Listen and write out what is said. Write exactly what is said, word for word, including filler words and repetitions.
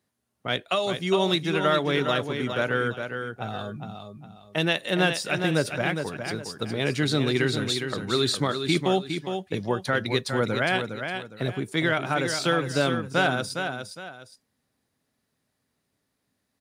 Right. Oh, right. if you oh, only if did you it our way, life would be better. better. Um, um, and that, and that's, and I think that's, that's backwards. That's backwards. It's the managers and leaders are, leaders are really smart people. people. They've worked hard to get to where they're at. And if we figure out how to serve them best,